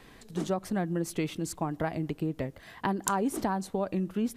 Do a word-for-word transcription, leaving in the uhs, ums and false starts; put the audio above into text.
digoxin administration is contraindicated. And I stands for increased